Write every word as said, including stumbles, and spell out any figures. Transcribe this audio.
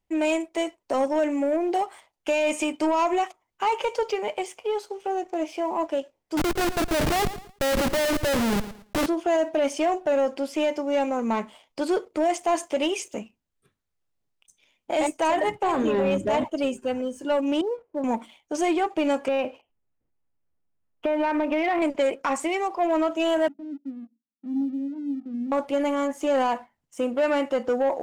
Realmente todo el mundo que si tú hablas, ay, que tú tienes, es que yo sufro de depresión, ok, tú sufres de depresión, pero tú puedes dormir. Tú sufres de depresión, pero tú sigues tu vida normal. Tú, tú, tú estás triste. Estar deprimido y estar Exactamente. triste no es lo mismo. Entonces yo opino que, que la mayoría de la gente, así mismo como no tiene depresión, no tienen ansiedad, simplemente tuvo